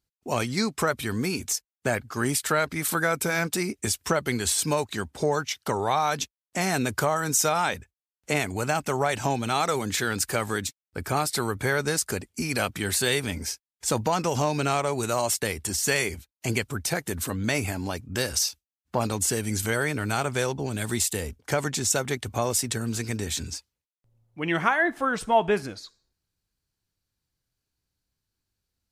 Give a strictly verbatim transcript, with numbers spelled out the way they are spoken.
While you prep your meats, that grease trap you forgot to empty is prepping to smoke your porch, garage, and the car inside. And without the right home and auto insurance coverage, the cost to repair this could eat up your savings. So bundle home and auto with Allstate to save and get protected from mayhem like this. Bundled savings vary and are not available in every state. Coverage is subject to policy terms and conditions. When you're hiring for your small business,